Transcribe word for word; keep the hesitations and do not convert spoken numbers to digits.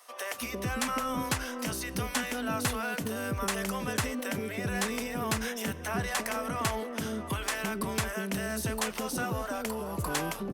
Te quité el mahón, Diosito me dio la suerte. Más te convertiste en mi religión. Y estaría cabrón volver a comerte ese cuerpo sabor a coco.